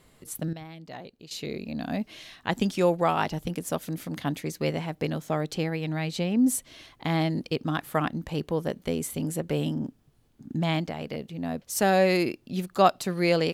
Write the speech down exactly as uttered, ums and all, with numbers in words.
It's the mandate issue, you know. I think you're right. I think it's often from countries where there have been authoritarian regimes, and it might frighten people that these things are being mandated, you know. So you've got to really